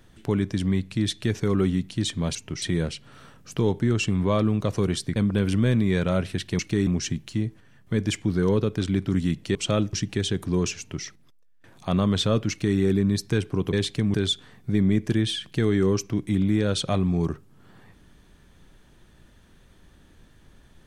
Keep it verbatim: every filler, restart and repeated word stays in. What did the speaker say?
πολιτισμικής και θεολογικής σημασίας, στο οποίο συμβάλλουν καθοριστικά εμπνευσμένοι ιεράρχες και οι μουσικοί με τις σπουδαιότατες λειτουργικές ψάλτουσικές εκδόσεις τους. Ανάμεσά τους και οι ελληνιστές πρωτοές και μουσικές Δημήτρης και ο ιός του Ηλίας Αλμούρ.